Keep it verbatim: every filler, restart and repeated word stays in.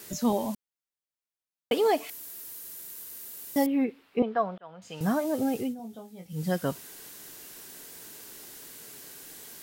没错，因为再去运动中心，然后因为因为运动中心的停车格